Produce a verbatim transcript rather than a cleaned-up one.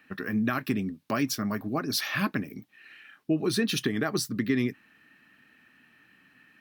and not getting bites. I'm like, what is happening? What was interesting, and that was the beginning.